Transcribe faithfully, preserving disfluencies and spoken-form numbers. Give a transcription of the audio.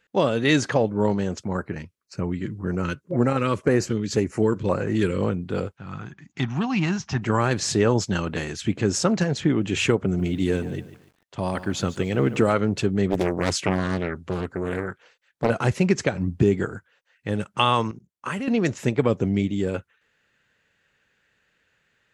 Well, it is called romance marketing. So we, we're not we're not off base when we say foreplay, you know, and uh, uh, it really is to drive sales nowadays, because sometimes people would just show up in the media and they'd talk or something, and it would drive them to maybe their restaurant or book or whatever. But I think it's gotten bigger. And um, I didn't even think about the media